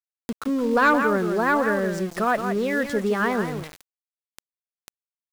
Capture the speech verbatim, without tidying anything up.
It grew louder and louder as he got nearer to the island.